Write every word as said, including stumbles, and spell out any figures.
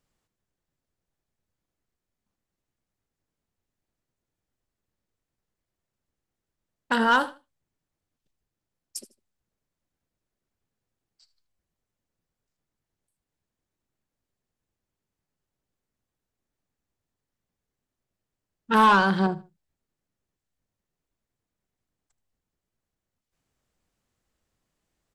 Ajá. Ah, ajá.